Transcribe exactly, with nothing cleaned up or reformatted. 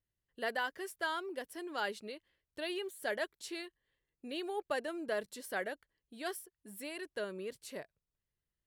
لداخس تام گژھن واجنہِ ترٛیٚیم سڑک چھےٚ نیمو پدم درچہ سڑک یۄس زیر تعمیٖر چھےٚ۔